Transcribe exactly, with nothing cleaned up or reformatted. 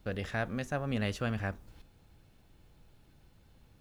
สวัสดีครับไม่ทราบว่ามีอะไรช่วยไหมครับ